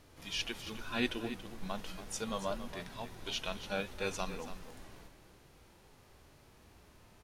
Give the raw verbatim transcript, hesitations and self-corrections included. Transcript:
Die Stiftung Heidrun und Manfred Zimmermann den Hauptbestandteil der Sammlung.